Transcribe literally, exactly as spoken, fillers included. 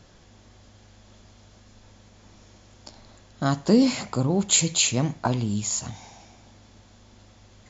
а ты круче чем алиса